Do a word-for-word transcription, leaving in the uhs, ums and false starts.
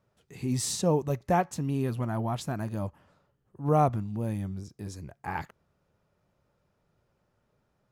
he's so like that to me is when I watch that and I go, Robin Williams is an actor.